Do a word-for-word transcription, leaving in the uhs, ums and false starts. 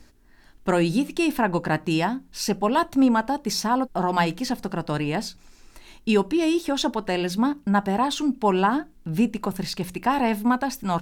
Προηγήθηκε η Φραγκοκρατία σε πολλά τμήματα της Άλλο-Ρωμαϊκής Αυτοκρατορίας, η οποία είχε ως αποτέλεσμα να περάσουν πολλά δυτικοθρησκευτικά ρεύματα στην